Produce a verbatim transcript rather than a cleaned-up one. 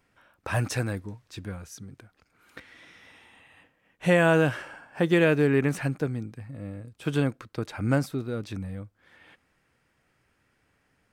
반차 내고 집에 왔습니다. 해야 해결해야 될 일은 산더미인데 예, 초저녁부터 잠만 쏟아지네요.